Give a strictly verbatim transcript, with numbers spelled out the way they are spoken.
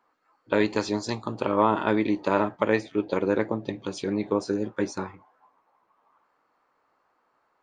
La habitación se encontraba habilitada para disfrutar de la contemplación y goce del paisaje.